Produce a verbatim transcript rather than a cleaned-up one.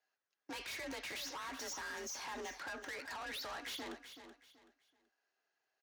Make sure that your slide designs have an appropriate color selection.